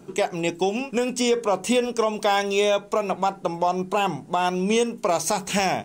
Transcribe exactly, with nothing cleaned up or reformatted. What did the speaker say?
แกมเนกุ้มเนื่องเจียประเทียนกรมการเงียประนบัตตำบลปรำบานเมียนประสาทา